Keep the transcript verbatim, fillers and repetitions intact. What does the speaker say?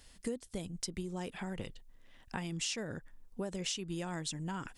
Good thing to be light-hearted, I am sure, whether she be ours or not.